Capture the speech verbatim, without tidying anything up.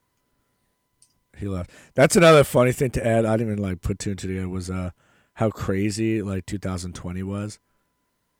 He left. That's another funny thing to add. I didn't even like put two and two together. Was uh how crazy like two thousand twenty was.